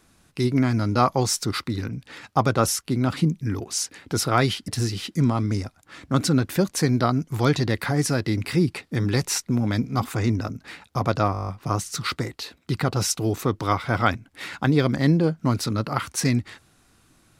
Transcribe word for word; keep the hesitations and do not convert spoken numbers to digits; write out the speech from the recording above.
gegeneinander auszuspielen. Aber das ging nach hinten los. Das reicherte sich immer mehr. neunzehnhundertvierzehn dann wollte der Kaiser den Krieg im letzten Moment noch verhindern. Aber da war es zu spät. Die Katastrophe brach herein. An ihrem Ende neunzehnhundertachtzehn